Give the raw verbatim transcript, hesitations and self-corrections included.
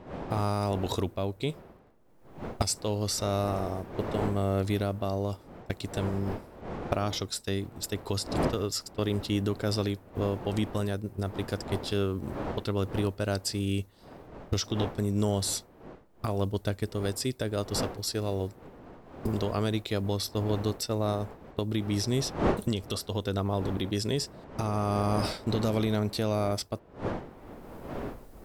alebo chrupavky. A z toho sa potom vyrábal taký ten prášok z tej, z tej kosti, s ktorým ti dokázali povyplňať, napríklad keď potrebovali pri operácii trošku doplniť nos alebo takéto veci, tak ale to sa posielalo do Ameriky a bol z toho docela dobrý biznis. Niekto z toho teda mal dobrý biznis a dodávali nám tela spat